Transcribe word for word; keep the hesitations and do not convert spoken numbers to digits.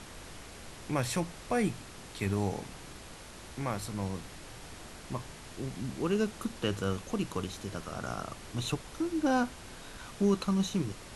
まあしょっぱいけど、まあその、まあ、お俺が食ったやつはコリコリしてたから、まあ、食感がを楽しむ